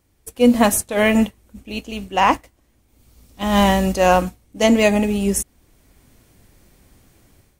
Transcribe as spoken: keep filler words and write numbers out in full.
Skin has turned completely black, and um, then we are going to be using